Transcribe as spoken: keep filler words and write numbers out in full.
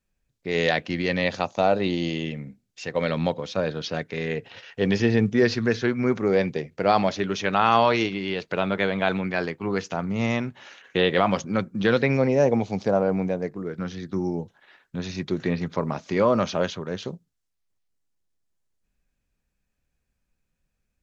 que aquí viene Hazard y se come los mocos, ¿sabes? O sea que en ese sentido siempre soy muy prudente. Pero vamos, ilusionado y, y esperando que venga el Mundial de Clubes también. Que, que vamos, no- yo no tengo ni idea de cómo funciona el Mundial de Clubes. No sé si tú, no sé si tú tienes información o sabes sobre eso.